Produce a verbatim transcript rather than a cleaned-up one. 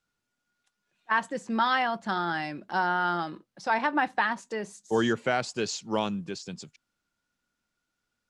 Fastest mile time. Um, so I have my fastest. Or your fastest run distance of.